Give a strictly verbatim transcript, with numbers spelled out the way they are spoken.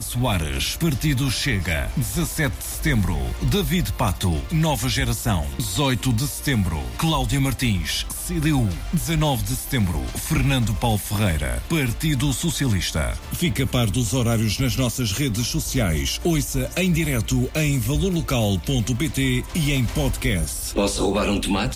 Soares, Partido Chega. dezassete de setembro, David Pato, Nova Geração. dezoito de setembro, Cláudia Martins, C D U. dezanove de setembro, Fernando Paulo Ferreira, Partido Socialista. Fica a par dos horários nas nossas redes sociais. Ouça em direto em valor local ponto pt e em podcast. Posso roubar um tomate?